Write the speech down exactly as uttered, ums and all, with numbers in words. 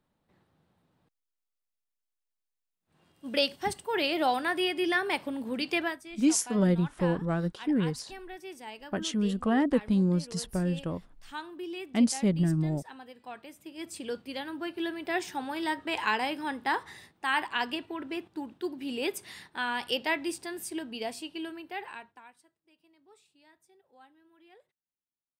Breakfast করে রওনা দিয়ে দিলাম। এখন ঘড়িতে বাজে This the সকাল lady নটা। thought rather আর curious, আজকে আমরা যে জায়গাগুলো but she was দেখব glad the তার thing was মধ্যে disposed রয়েছে of থাং ভিলেজ, and যেটার said no ডিস্টেন্স more. আমাদের কটেজ থেকে ছিল তিরানব্বই কিলোমিটার, সময় লাগবে আড়াই ঘন্টা। তার আগে পড়বে তুর্তুক ভিলেজ, আহ, এটার ডিস্টেন্স ছিল বিরাশি কিলোমিটার। আর তার সাথে দেখে নেব সিয়াচেন ওয়ার মেমোরিয়াল।